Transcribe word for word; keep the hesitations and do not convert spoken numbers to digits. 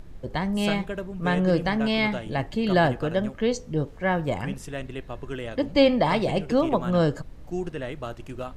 người ta nghe, mà người ta nghe là khi lời của Đấng Christ được rao giảng. Đức tin đã giải cứu một người